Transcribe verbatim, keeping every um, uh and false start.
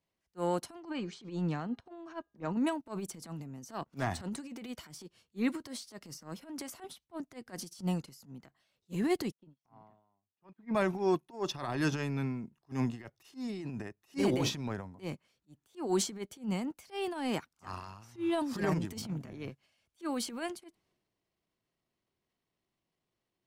또 천구백육십이 년 통합명명법이 제정되면서 네. 전투기들이 다시 일부터 시작해서 현재 삼십 번대까지 진행이 됐습니다. 예외도 있긴 있습니다. 아, 전투기 말고 또 잘 알려져 있는 군용기가 T인데 티 오십 뭐 이런 거. 네, 이 티 오십의 T는 트레이너의 약자, 아, 훈련기라는 뜻입니다. 예, 티 오십은 최